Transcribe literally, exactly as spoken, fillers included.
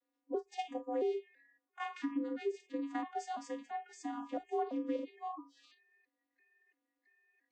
Move take a break. Add time limits twenty-five percent or seventy-five percent of your body weight.